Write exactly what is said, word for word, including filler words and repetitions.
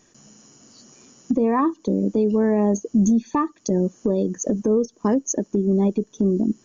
Thereafter they were as "de facto" flags of those parts of the United Kingdom.